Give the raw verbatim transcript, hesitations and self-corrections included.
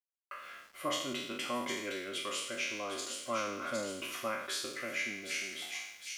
First into the target areas were specialised iron-hand flak suppression missions.